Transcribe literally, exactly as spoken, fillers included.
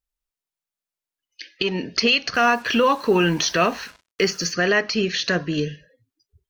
In Tetrachlorkohlenstoff ist es relativ stabil.